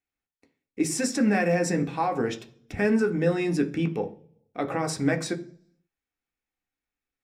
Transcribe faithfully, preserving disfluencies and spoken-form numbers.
A system that has impoverished tens of millions of people across Mexico